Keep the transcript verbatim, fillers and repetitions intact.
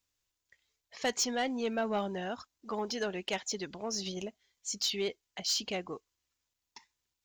Fatima Nyeema Warner grandit dans le quartier de Bronzeville, situé à Chicago.